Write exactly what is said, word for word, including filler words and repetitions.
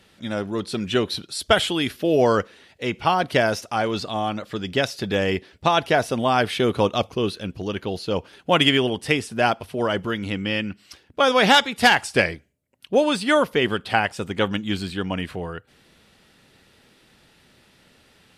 you know, wrote some jokes, especially for a podcast I was on for the guest today, podcast and live show called Up Close and Political. So I wanted to give you a little taste of that before I bring him in. By the way, happy tax day. What was your favorite tax that the government uses your money for?